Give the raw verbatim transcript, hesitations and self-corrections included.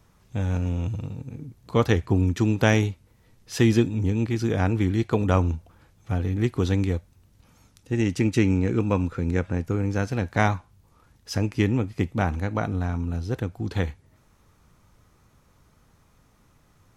à, có thể cùng chung tay xây dựng những cái dự án vì lợi ích cộng đồng và lợi ích của doanh nghiệp. Thế thì chương trình ươm mầm khởi nghiệp này tôi đánh giá rất là cao. Sáng kiến và cái kịch bản các bạn làm là rất là cụ thể.